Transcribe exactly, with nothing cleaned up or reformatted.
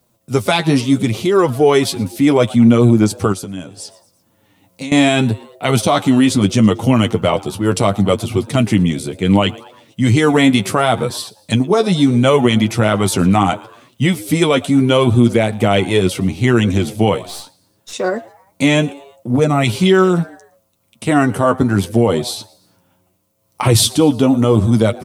the fact is you could hear a voice and feel like you know who this person is. And I was talking recently with Jim McCormick about this. We were talking about this with country music. And like, you hear Randy Travis, and whether you know Randy Travis or not, you feel like you know who that guy is from hearing his voice. Sure. And when I hear Karen Carpenter's voice, I still don't know who that